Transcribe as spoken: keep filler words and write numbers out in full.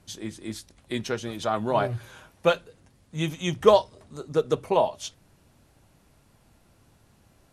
is, is interesting in its own right. Mm. But you've, you've got the, the, the plot.